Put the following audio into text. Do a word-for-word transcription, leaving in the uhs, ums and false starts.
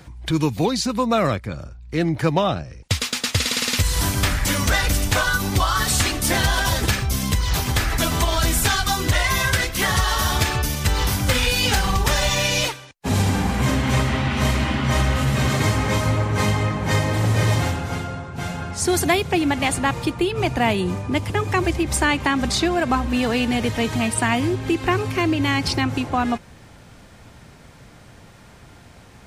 To the Voice of America in Kamai. Direct from Washington, the Voice of America, V O A.សួស្តីប្រិយមិត្តអ្នកស្ដាប់ជាទីមេត្រីនៅក្នុងកម្មវិធីផ្សាយតាមវិទ្យុរបស់ V O A នៅរាត្រីថ្ងៃសៅរ៍ទីfiveខែមីនាឆ្នាំtwo thousand